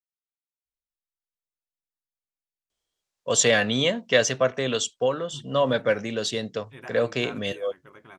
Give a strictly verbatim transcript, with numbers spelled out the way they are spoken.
Oceanía, que hace parte de los polos. No, me perdí, lo siento. Era Creo que me Antártida, doy. recuerda que la